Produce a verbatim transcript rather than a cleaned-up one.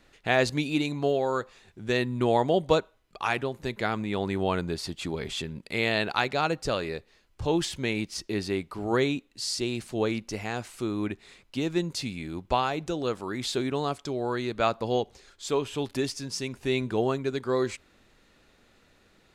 has me eating more than normal, but I don't think I'm the only one in this situation. And I got to tell you, Postmates is a great, safe way to have food given to you by delivery, so you don't have to worry about the whole social distancing thing, going to the grocery